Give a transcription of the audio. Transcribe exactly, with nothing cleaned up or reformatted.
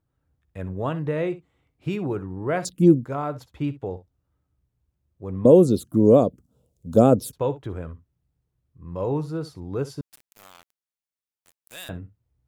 And one day, he would rescue God's people. When Moses grew up, God spoke to him. Moses listened. Then